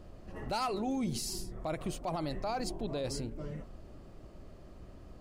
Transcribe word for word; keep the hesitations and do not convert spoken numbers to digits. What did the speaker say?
dar luz para que os parlamentares pudessem